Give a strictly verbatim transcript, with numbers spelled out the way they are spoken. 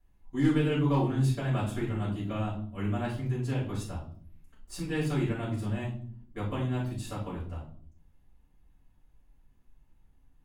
우유배달부가 오는 시간에 맞춰 일어나기가 얼마나 힘든지 알 것이다. 침대에서 일어나기 전에 몇 번이나 뒤치다거렸다.